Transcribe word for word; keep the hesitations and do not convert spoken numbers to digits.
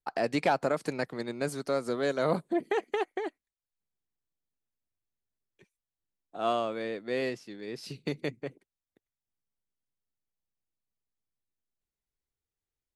اديك اعترفت انك من الناس بتوع زبالة اهو. اه ما- ماشي ماشي.